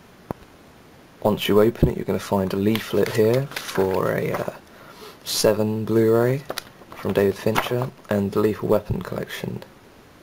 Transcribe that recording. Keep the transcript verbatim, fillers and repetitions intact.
Once you open it, you're going to find a leaflet here for a uh, Seven Blu-ray from David Fincher and the Lethal Weapon collection.